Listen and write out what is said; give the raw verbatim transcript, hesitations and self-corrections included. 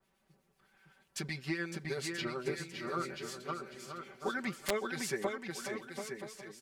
To begin, to begin this journey, this journey, we're going to be focusing, we're going to be focusing, focusing, focusing.